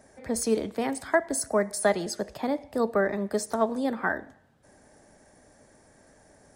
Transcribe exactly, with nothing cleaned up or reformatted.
pursued advanced harpsichord studies with Kenneth Gilbert and Gustav Leonhardt.